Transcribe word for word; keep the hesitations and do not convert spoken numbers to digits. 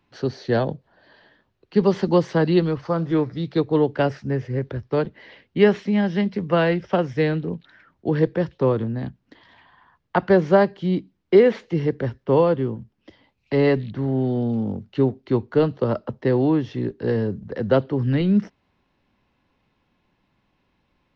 social. O que você gostaria, meu fã, de ouvir que eu colocasse nesse repertório? E assim a gente vai fazendo o repertório, né? Apesar que este repertório é do que eu, que eu canto até hoje, é, é da turnê